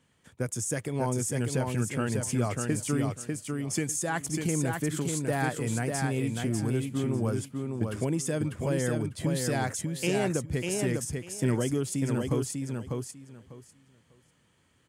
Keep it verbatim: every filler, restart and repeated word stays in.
That's the second longest the second interception longest return interception in Seahawks history. Seahawks history. Since sacks Since became sacks an official became stat in nineteen eighty-two, Witherspoon was the twenty-seventh player with two sacks and a pick six in a regular season or postseason or postseason.